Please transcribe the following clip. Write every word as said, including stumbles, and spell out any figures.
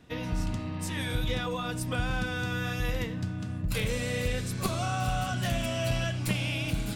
To get what's mine, it's